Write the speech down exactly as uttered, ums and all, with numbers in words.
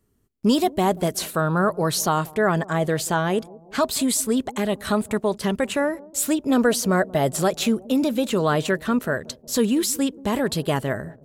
Need a bed that's firmer or softer on either side? Helps you sleep at a comfortable temperature? Sleep Number smart beds let you individualize your comfort, so you sleep better together.